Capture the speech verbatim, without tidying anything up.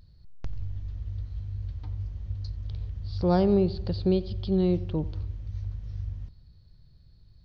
слаймы из косметики на ютуб